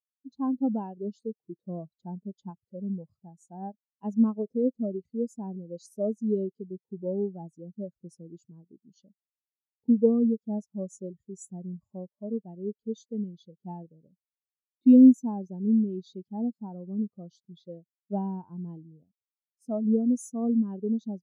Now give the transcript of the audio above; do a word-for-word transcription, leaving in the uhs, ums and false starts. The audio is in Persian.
چند تا برداشت کوتاه، چند تا چپتر مختصر از مقاطع تاریخی و سرنوشت سازیه که به کوبا و وضعیت اقتصادیش مربوط میشه. کوبا یکی از حاصلخیزترین خاک‌ها رو برای کشت نیشکر داره. توی این سرزمین نیشکر فراوانی کاشت میشه و عمل میاد. سالیان سال مردمش از